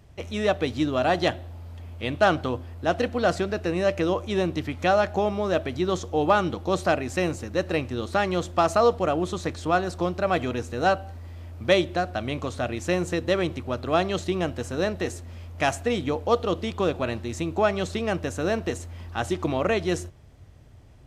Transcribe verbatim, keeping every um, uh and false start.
y de apellido Araya. En tanto, la tripulación detenida quedó identificada como de apellidos Obando, costarricense, de treinta y dos años, pasado por abusos sexuales contra mayores de edad. Beita, también costarricense, de veinticuatro años, sin antecedentes. Castrillo, otro tico de cuarenta y cinco años, sin antecedentes, así como Reyes,